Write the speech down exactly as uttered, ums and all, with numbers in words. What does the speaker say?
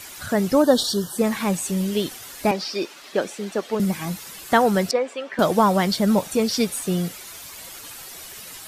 很多的时间和心力，但是有心就不难。当我们真心渴望完成某件事情，